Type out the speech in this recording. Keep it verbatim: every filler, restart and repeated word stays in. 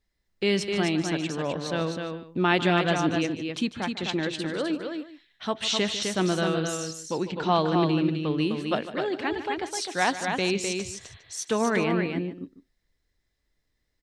is playing such a role. So my job as an E F T practitioner is to really help shift some of those, what we could call limiting belief, but really kind of like a stress-based story. And